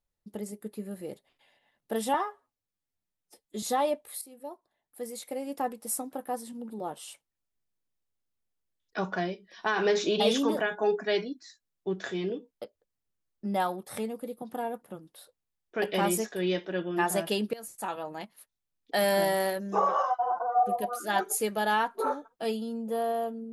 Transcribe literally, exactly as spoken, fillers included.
empresa que eu estive a ver. Para já, já é possível fazeres crédito à habitação para casas modulares. Ok. Ah, mas irias Ainda... comprar com crédito o terreno? Não, o terreno eu queria comprar a pronto. A Era casa isso que eu ia perguntar. A casa é que é impensável, não é? Okay. Um, porque apesar de ser barato, ainda...